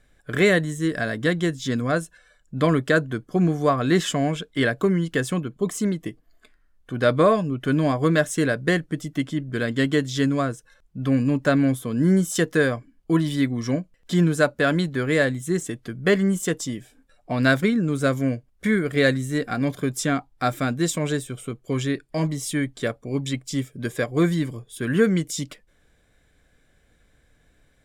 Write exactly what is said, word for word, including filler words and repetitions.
réalisé à la Gaguette Giennoise dans le cadre de promouvoir l'échange et la communication de proximité. Tout d'abord, nous tenons à remercier la belle petite équipe de la Gaguette Giennoise, dont notamment son initiateur Olivier Goujon, qui nous a permis de réaliser cette belle initiative. En avril, nous avons pu réaliser un entretien afin d'échanger sur ce projet ambitieux qui a pour objectif de faire revivre ce lieu mythique.